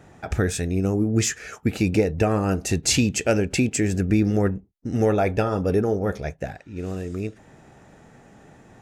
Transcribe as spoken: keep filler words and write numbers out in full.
a person. You know, we wish we could get Don to teach other teachers to be more more like Don, but it don't work like that. You know what I mean?